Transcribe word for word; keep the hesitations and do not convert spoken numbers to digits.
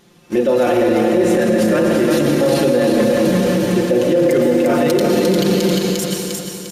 Mais dans la réalité, c'est un espace qui est unidimensionnel. C'est-à-dire que mon carré